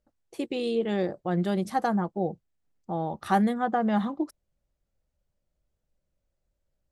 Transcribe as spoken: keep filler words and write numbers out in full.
티비를 완전히 차단하고, 어, 가능하다면 한국